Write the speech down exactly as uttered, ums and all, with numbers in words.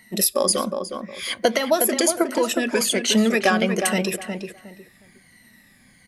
disposal. But there was but a there disproportionate was a restriction regarding the twenty twenty.